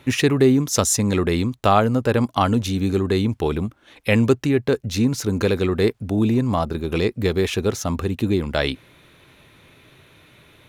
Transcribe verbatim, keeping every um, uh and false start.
മനുഷ്യരുടെയും സസ്യങ്ങളുടെയും താഴ്ന്നതരം അണുജീവികളുടെയും പോലും എൺപത്തിയെട്ട് ജീൻ ശൃംഖലകളുടെ ബൂലിയൻ മാതൃകകളെ ഗവേഷകർ സംഭരിക്കുകയുണ്ടായി.